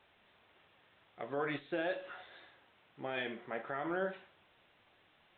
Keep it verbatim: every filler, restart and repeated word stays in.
I've already set my micrometer